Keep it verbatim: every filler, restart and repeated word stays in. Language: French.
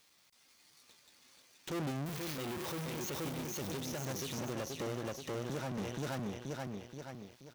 Tolu est le premier satellite d'observation de la paix de la paix iranienne.